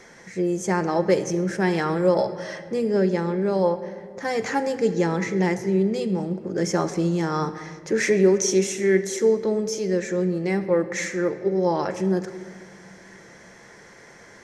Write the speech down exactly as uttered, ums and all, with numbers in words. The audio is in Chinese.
是一家老北京涮羊肉，那个羊肉，它它那个羊是来自于内蒙古的小肥羊，就是尤其是秋冬季的时候，你那会儿吃，哇，真的。